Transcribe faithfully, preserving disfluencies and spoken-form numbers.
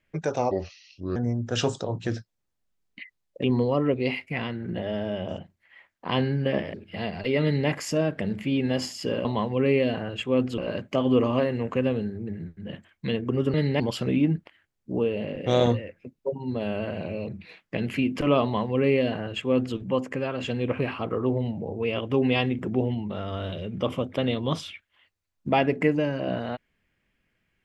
انت تعرف يعني انت شفت او كده. الممر بيحكي عن آه، عن آه، أيام النكسة. كان في ناس آه، مأمورية شوية ز- اتاخدوا رهائن وكده من من من الجنود المصريين. اه. وهم كان في طلع مأمورية شوية ضباط كده علشان يروحوا يحرروهم وياخدوهم، يعني يجيبوهم آه، الضفة التانية مصر. بعد كده